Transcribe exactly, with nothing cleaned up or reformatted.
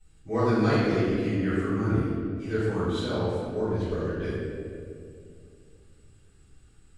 More than likely, he came here for money, either for himself or his brother Dick.